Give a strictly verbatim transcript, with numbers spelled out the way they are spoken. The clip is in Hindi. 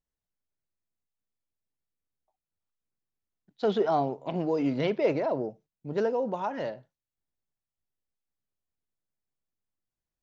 अच्छा उसे- आ, वो यहीं पे है क्या वो? मुझे लगा वो बाहर है।